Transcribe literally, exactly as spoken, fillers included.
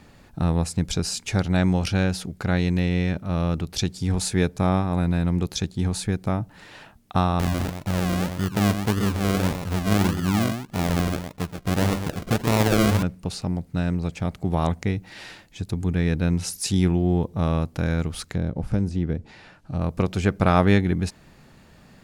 vlastně přes Černé moře z Ukrajiny do třetího světa, ale nejenom do třetího světa. A je to něco, kde hodně lidí, hned po samotném začátku války, že to bude jeden z cílů té ruské ofenzívy. Protože právě kdyby